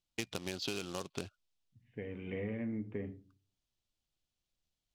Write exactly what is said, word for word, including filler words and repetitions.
Sí, también soy del norte. Excelente.